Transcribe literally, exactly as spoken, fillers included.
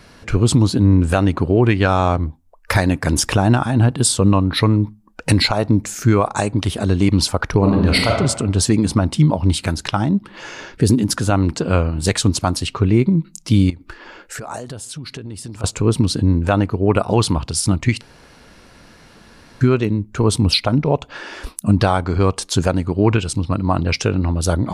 Tourismus in Wernigerode ja keine ganz kleine Einheit ist, sondern schon entscheidend für eigentlich alle Lebensfaktoren in der Stadt ist. Und deswegen ist mein Team auch nicht ganz klein. Wir sind insgesamt äh, sechsundzwanzig Kollegen, die für all das zuständig sind, was Tourismus in Wernigerode ausmacht. Das ist natürlich für den Tourismusstandort. Und da gehört zu Wernigerode, das muss man immer an der Stelle nochmal sagen,